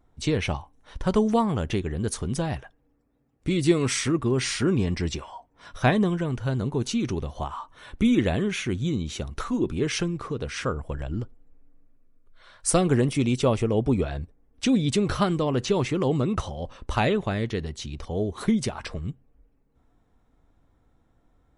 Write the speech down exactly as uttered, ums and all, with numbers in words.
介绍，他都忘了这个人的存在了。毕竟时隔十年之久，还能让他能够记住的话，必然是印象特别深刻的事儿或人了。三个人距离教学楼不远，就已经看到了教学楼门口徘徊着的几头黑甲虫。